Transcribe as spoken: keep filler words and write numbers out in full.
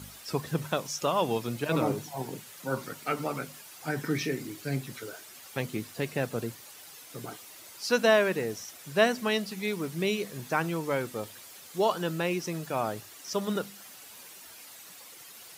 talking about Star Wars and Jedi. Oh, perfect. I love it. I appreciate you. Thank you for that. Thank you. Take care, buddy. Bye-bye. So there it is. There's my interview with me and Daniel Roebuck. What an amazing guy. Someone that